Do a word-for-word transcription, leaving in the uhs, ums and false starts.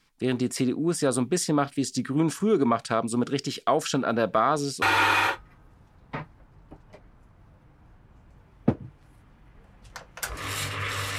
Während die C D U es ja so ein bisschen macht, wie es die Grünen früher gemacht haben, so mit richtig Aufstand an der Basis.